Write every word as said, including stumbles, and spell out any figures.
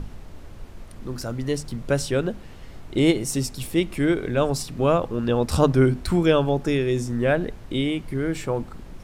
Donc c'est un business qui me passionne. Et c'est ce qui fait que là en six mois, on est en train de tout réinventer Resignal et que je suis en...